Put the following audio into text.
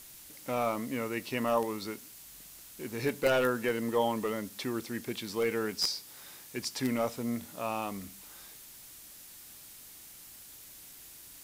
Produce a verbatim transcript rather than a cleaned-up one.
Um, you know, they came out, what was it, the hit batter, get him going, but then two or three pitches later, it's it's two nothing. Um,